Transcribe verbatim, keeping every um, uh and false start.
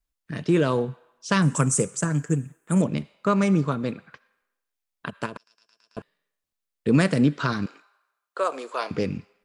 ที่เราสร้างคอนเซปต์สร้างขึ้นทั้งหมดเนี่ยก็ไม่มีความเป็นอัตตาหรือแม้แต่นิพพานก็มีความเป็น